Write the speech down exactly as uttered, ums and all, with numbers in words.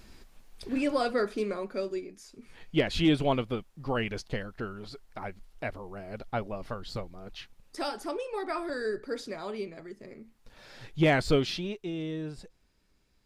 We love our female co-leads. Yeah, she is one of the greatest characters I've ever read. I love her so much. Tell, tell me more about her personality and everything. Yeah, so she is